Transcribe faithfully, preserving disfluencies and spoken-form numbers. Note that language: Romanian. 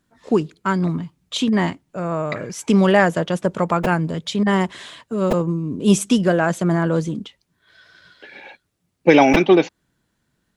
cui anume? Cine uh, stimulează această propagandă? Cine uh, instigă la asemenea lozinci? Păi la momentul de